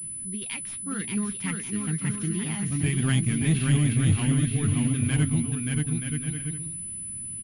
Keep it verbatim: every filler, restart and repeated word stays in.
The expert in North Texas, I'm Preston Diaz. I'm David Rankin. This show is very important in medical, medical, medical, medical.